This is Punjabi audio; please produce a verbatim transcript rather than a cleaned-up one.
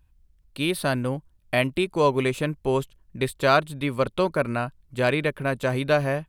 ਕੀ ਸਾਨੂੰ ਐਂਟੀਕੋਓਗੂਲੇਸ਼ਨ ਪੋਸਟ ਡਿਸਚਾਰਜ ਦੀ ਵਰਤੋਂ ਕਰਨਾ ਜਾਰੀ ਰੱਖਣਾ ਚਾਹੀਦਾ ਹੈ?